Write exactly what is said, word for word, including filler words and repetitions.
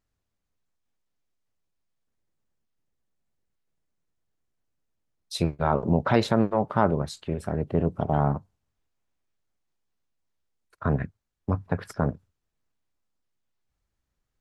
違う。もう会社のカードが支給されてるから、つかない。全くつかない。